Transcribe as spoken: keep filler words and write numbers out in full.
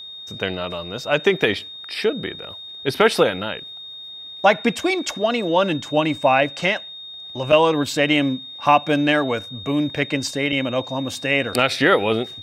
that they're not on this. I think they sh- should be, though, especially at night. Like, between twenty-one and twenty-five, can't LaVell Edwards Stadium hop in there with Boone Pickens Stadium at Oklahoma State? Or last year it wasn't.